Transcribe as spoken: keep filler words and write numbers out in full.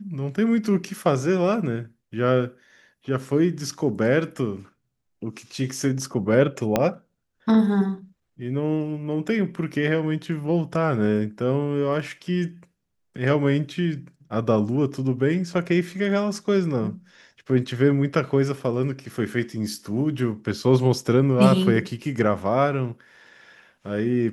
Não tem muito o que fazer lá, né? Já, já foi descoberto o que tinha que ser descoberto lá Aham. e não, não tem por que realmente voltar, né? Então eu acho que realmente a da Lua tudo bem, só que aí fica aquelas coisas, não. Tipo, a gente vê muita coisa falando que foi feito em estúdio, pessoas mostrando, ah, foi Sim. aqui que gravaram. Aí